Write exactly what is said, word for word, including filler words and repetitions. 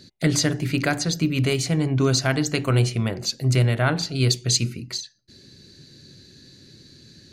Els certificats es divideixen en dues àrees de coneixements: generals i específics.